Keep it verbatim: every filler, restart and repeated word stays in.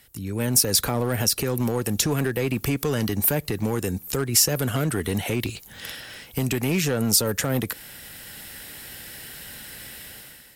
The U N says cholera has killed more than two hundred eighty people and infected more than thirty-seven hundred in Haiti. Indonesians are trying to...